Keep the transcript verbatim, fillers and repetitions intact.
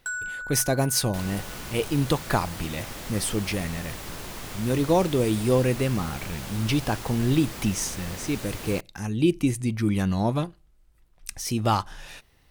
Questa canzone è intoccabile nel suo genere. Il mio ricordo è Llore de Mar, in gita con Littis, sì, perché a Littis di Giulianova si va